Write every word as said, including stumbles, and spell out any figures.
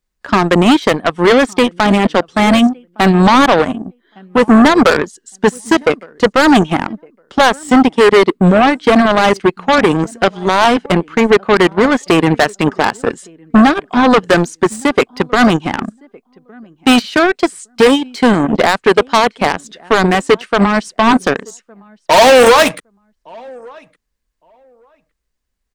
combination of real estate financial planning and modeling with numbers specific to Birmingham, plus syndicated, more generalized recordings of live and pre-recorded real estate investing classes, not all of them specific to Birmingham. Be sure to stay tuned after the podcast for a message from our sponsors. All right. All right.